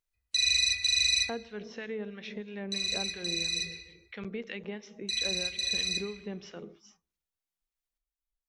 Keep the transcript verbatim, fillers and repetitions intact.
Adversarial machine learning algorithms compete against each other to improve themselves.